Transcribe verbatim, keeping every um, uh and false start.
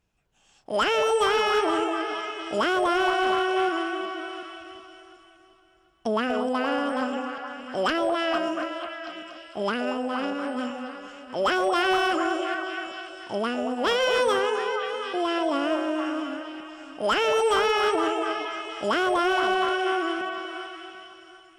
La la la la la la la la la la la la la la